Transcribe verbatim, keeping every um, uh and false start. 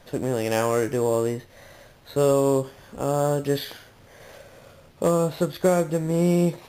Took me like an hour to do all these. So, uh, just, uh, subscribe to me,